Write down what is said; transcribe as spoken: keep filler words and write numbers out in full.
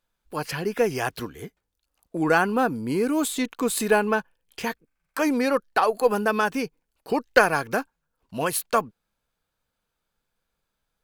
पछाडिका यात्रुले उडानमा मेरो सिटको सिरानमा ठ्याक्कै मेरो टाउकोभन्दा माथि खुट्टा राख्दा म स्तब्ध